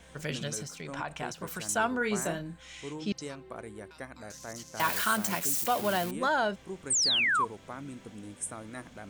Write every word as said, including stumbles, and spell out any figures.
Revisionist History podcast, where for some reason he that context. But what I love